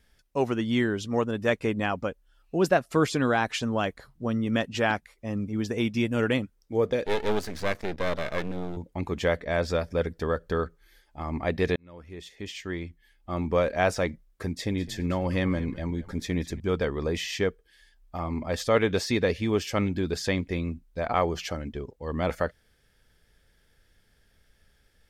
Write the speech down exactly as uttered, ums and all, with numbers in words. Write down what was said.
over the years, more than a decade now. But what was that first interaction like when you met Jack and he was the A D at Notre Dame? Well, that, it, it was exactly that. I, I knew Uncle Jack as athletic director. Um, I didn't know his history, um, but as I continued to know him and, and we continued to build that relationship, um, I started to see that he was trying to do the same thing that I was trying to do. Or a matter of fact,